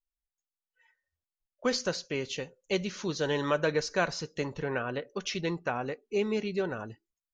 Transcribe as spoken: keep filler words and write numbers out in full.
Questa specie è diffusa nel Madagascar settentrionale, occidentale e meridionale.